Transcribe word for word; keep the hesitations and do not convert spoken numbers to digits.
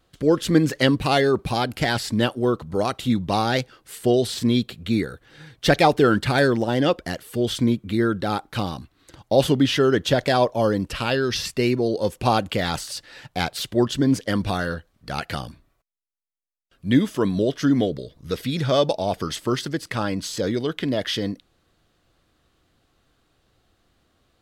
Sportsman's Empire Podcast Network, brought to you by Full Sneak Gear. Check out their entire lineup at full sneak gear dot com. Also be sure to check out our entire stable of podcasts at sportsmans empire dot com. New from Moultrie Mobile, the Feed Hub offers first-of-its-kind cellular connection